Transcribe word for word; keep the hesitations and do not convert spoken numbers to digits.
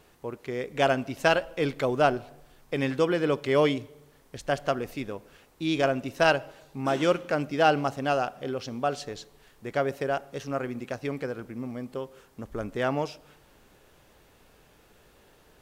porque garantizar el caudal en el doble de lo que hoy está establecido y garantizar mayor cantidad almacenada en los embalses de cabecera es una reivindicación que desde el primer momento nos planteamos.